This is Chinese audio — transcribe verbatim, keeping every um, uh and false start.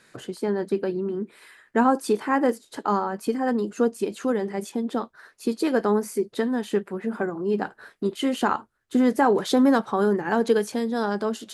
实现了这个移民。然后其他的呃，其他的你说解除人才签证，其实这个东西真的是不是很容易的。你至少就是在我身边的朋友拿到这个签证的都是